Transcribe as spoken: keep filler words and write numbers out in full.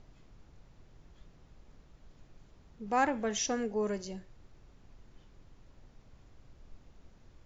бар в большом городе